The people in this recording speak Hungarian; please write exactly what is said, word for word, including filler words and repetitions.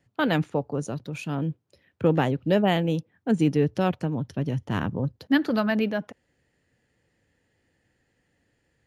hanem fokozatosan próbáljuk növelni az időtartamot vagy a távot. Nem tudom, Edida,